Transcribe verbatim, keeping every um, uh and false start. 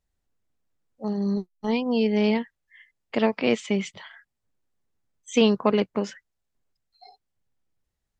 Mm, no hay ni idea. Creo que es esta. Cinco le puse.